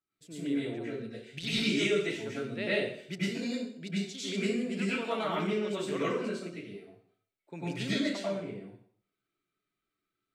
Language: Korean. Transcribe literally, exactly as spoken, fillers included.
예수님이 오셨는데 미리 예언되시 오셨는데 믿는 믿지 믿는 믿을 거나 안 믿는 것은 여러분의 선택이에요. 그건 믿음의 차원이에요.